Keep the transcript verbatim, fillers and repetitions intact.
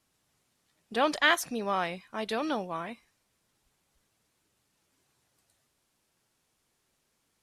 Don't ask me why. I don't know why.